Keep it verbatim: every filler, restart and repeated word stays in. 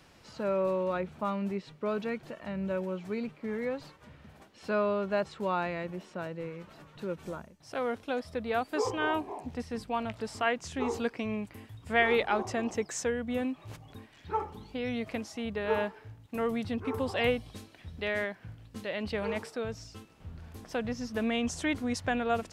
So I found this project and I was really curious. So that's why I decided to apply. So we're close to the office now. This is one of the side streets looking very authentic Serbian. Here you can see the Norwegian People's Aid. They're the N G O next to us. So this is the main street. We spend a lot of